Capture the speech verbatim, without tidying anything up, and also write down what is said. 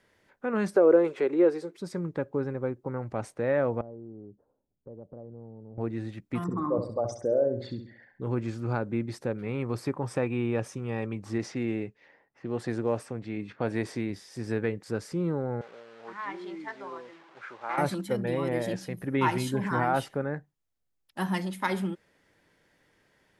Vai no restaurante ali, às vezes não precisa ser muita coisa, né? Vai comer um pastel, vai. Pega pra ir num, num rodízio de pizza que eu gosto Aham. bastante. No rodízio do Habib's também. Você consegue, assim, é, me dizer se, se vocês gostam de, de fazer esses, esses eventos assim? Um, um Ah, a gente rodízio, adora. um A churrasco gente também. adora, a É, é gente sempre faz bem-vindo um churrasco. churrasco, né? Aham, a gente faz